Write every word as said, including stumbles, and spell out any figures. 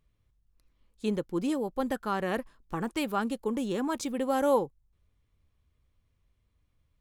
இந்த புதிய ஒப்பந்தக்காரர் பணத்தை வாங்கிக் கொண்டு ஏமாற்றி விடுவாரோ?